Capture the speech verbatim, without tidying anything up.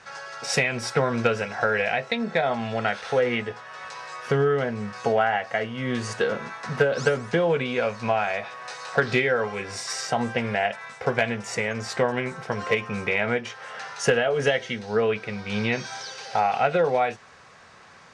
Sandstorm doesn't hurt it. I think um, when I played through in black, I used uh, the the ability of my Herdier was something that prevented Sandstorming from taking damage, so that was actually really convenient. Uh, otherwise,